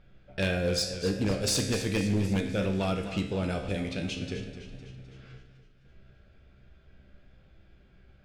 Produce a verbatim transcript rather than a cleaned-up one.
as a, you know, a significant movement that a lot of people are now paying attention to.